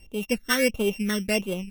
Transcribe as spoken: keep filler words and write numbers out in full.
There's a fireplace in my bedroom.